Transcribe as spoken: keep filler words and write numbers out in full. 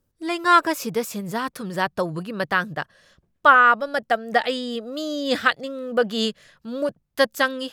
ꯂꯩꯉꯥꯛ ꯑꯁꯤꯗ ꯁꯦꯟꯖꯥ ꯊꯨꯝꯖꯥ ꯇꯧꯕꯒꯤ ꯃꯇꯥꯡꯗ ꯄꯥꯕ ꯃꯇꯝꯗ ꯑꯩ ꯃꯤ ꯍꯥꯠꯅꯤꯡꯕꯒꯤ ꯃꯨꯗꯇ ꯆꯪꯏ꯫